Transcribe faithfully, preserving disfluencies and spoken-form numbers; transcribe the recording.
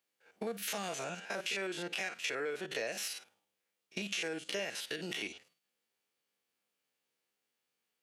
Would father have chosen capture over death? He chose death, didn't he?